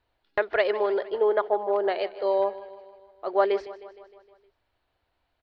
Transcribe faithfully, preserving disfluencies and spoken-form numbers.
Siyempre, imuna, inuna ko muna ito pagwalis